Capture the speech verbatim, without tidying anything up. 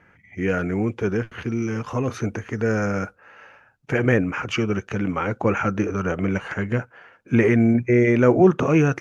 يعني وأنت داخل خلاص أنت كده في أمان، ما حدش يقدر يتكلّم معاك ولا حد يقدر يعمل لك حاجة، لإن لو قُلت أي هت